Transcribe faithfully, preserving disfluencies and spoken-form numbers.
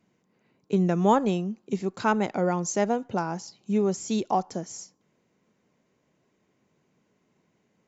In the morning, if you come at around seven plus, you will see otters.